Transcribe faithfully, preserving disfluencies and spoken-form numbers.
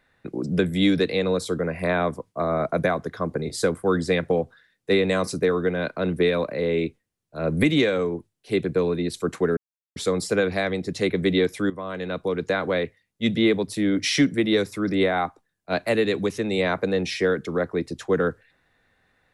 the view that analysts are going to have uh, about the company. So, for example, they announced that they were going to unveil a uh, video capabilities for Twitter. So instead of having to take a video through Vine and upload it that way, you'd be able to shoot video through the app, uh, edit it within the app, and then share it directly to Twitter.